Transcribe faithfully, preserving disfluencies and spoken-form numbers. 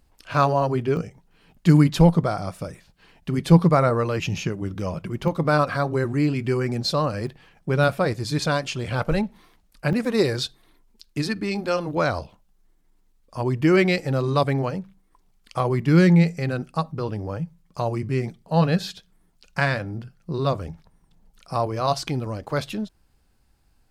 How are we doing? Do we talk about our faith? Do we talk about our relationship with God? Do we talk about how we're really doing inside with our faith? Is this actually happening? And if it is, is it being done well? Are we doing it in a loving way? Are we doing it in an upbuilding way? Are we being honest and loving? Are we asking the right questions?